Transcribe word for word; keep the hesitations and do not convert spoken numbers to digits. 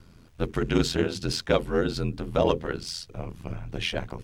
the producers, discoverers, and developers of uh, the Shackle